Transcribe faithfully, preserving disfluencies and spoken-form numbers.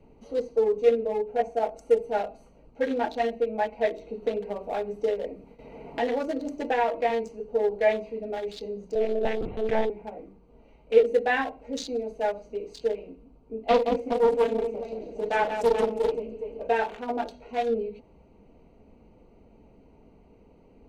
Swiss ball, gym ball, press-ups, sit-ups, pretty much anything my coach could think of I was doing. And it wasn't just about going to the pool, going through the motions, doing the lane and going home. It was about pushing yourself to the extreme. Every single time it's about about how much pain you can